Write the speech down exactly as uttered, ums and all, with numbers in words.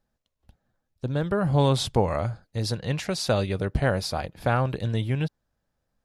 The member Holospora is an intracellular parasite found in the unicellular